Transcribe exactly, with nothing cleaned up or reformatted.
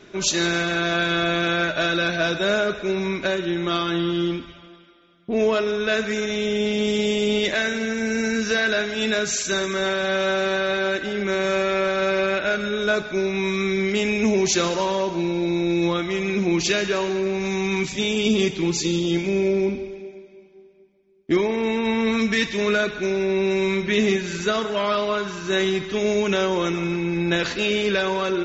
شاء لهداكم أجمعين هو الذي أنزل من السماء ماء لكم منه شراب ومنه شجر فيه تسيمون ينبت لكم به الزرع والزيتون والنخيل والأعناب